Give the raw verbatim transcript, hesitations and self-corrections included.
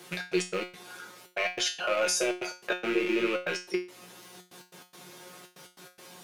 episode where she herself attended university.